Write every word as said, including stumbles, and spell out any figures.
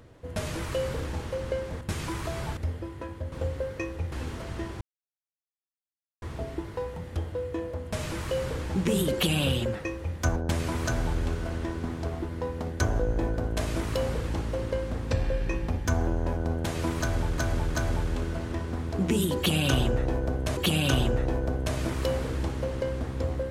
B game. B game. Game.